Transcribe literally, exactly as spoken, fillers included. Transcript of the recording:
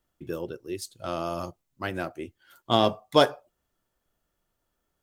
build at least. Uh, might not be. Uh, but